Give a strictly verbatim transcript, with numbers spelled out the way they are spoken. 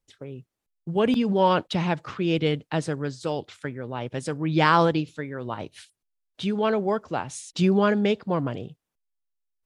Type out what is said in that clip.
Three. What do you want to have created as a result for your life, as a reality for your life? Do you want to work less? Do you want to make more money?